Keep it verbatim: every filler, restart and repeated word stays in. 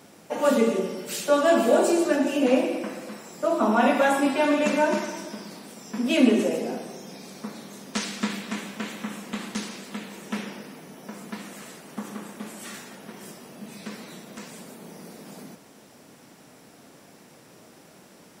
Positive. तो अगर वो चीज बनती है तो हमारे पास में क्या मिलेगा, ये मिल जाएगा।